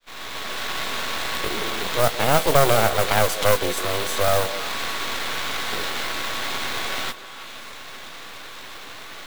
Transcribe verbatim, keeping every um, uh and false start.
Well, I also don't know how, like, how to start these things, so...